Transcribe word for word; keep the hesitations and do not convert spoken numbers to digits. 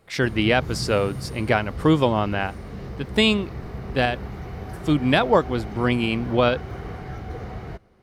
structured the episodes and gotten approval on that. The thing that Food Network was bringing, what